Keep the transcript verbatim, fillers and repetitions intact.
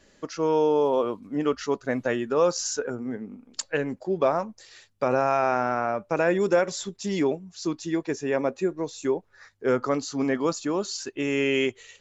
mil ochocientos treinta y dos en Cuba para, para ayudar a su tío, su tío que se llama Tiburcio, eh, con sus negocios. Y